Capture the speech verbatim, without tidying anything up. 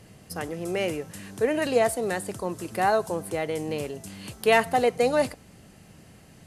años y medio, pero en realidad se me hace complicado confiar en él, que hasta le tengo